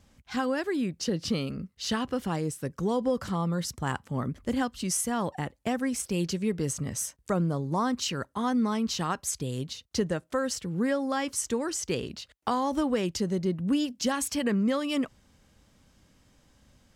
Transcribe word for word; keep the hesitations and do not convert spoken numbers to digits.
However you cha-ching, Shopify is the global commerce platform that helps you sell at every stage of your business. From the launch your online shop stage to the first real-life store stage, all the way to the did we just hit a million